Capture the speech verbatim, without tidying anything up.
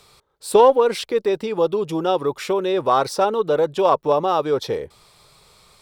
સો વર્ષ કે તેથી વધુ જૂના વૃક્ષોને વારસાનો દરજ્જો આપવામાં આવ્યો છે.